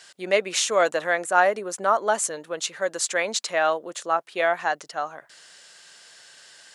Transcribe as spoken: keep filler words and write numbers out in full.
You may be sure that her anxiety was not lessened when she heard the strange tale which Lapierre had to tell her.